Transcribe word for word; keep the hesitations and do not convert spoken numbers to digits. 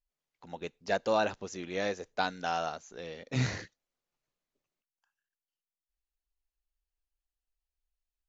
Como que ya todas las posibilidades están dadas. eh.